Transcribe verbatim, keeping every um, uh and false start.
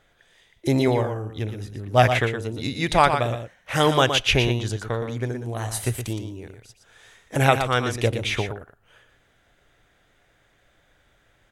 In your, you know, your lectures, and you, you talk about how much change has occurred even in the last fifteen years, and how time is getting shorter.